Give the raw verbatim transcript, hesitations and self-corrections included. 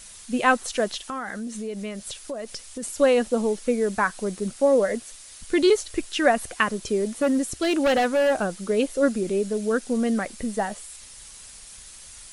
The outstretched arms, the advanced foot, the sway of the whole figure backwards and forwards, produced picturesque attitudes, and displayed whatever of grace or beauty the workwoman might possess.